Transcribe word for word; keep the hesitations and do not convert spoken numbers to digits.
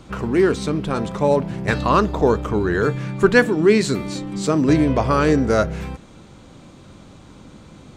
Career is sometimes called an encore career for different reasons, some leaving behind the